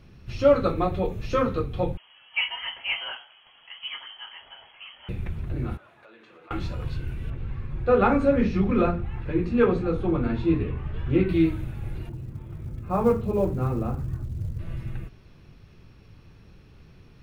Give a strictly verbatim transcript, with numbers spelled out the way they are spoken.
Şurada mato, şurada top. 다 랑사비 죽을라 자기 틀려봤을라 쏘마 나시래 얘기 하버 톨업 나라